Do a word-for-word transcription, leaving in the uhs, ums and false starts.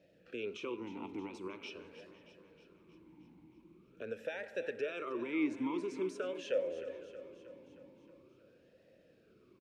being children of the resurrection. And the fact that the dead are raised, Moses himself showed.